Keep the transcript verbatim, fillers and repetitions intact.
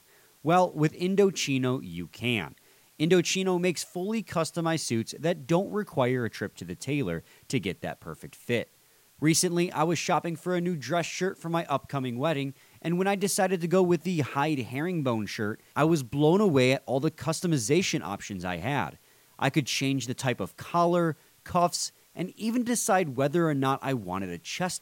Well, with Indochino, you can. Indochino makes fully customized suits that don't require a trip to the tailor to get that perfect fit. Recently, I was shopping for a new dress shirt for my upcoming wedding, and when I decided to go with the Hyde herringbone shirt, I was blown away at all the customization options I had. I could change the type of collar, cuffs, and even decide whether or not I wanted a chest